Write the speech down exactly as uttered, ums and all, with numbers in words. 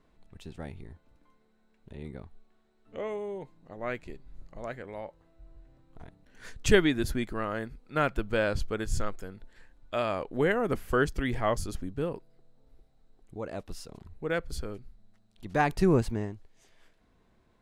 which is right here. There you go. Oh, I like it. I like it a lot. All right. Trivia this week, Ryan. Not the best, but it's something. Uh, where are the first three houses we built? What episode? What episode? Get back to us, man.